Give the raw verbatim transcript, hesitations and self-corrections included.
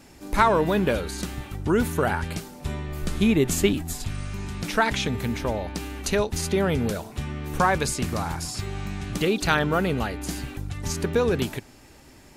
power windows, roof rack, heated seats, traction control, tilt steering wheel, privacy glass, daytime running lights, stability control.